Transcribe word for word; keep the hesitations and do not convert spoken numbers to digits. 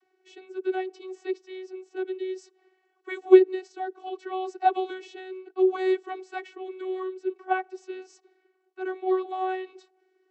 of the nineteen sixties and seventies, we've witnessed our culture's evolution away from sexual norms and practices that are more aligned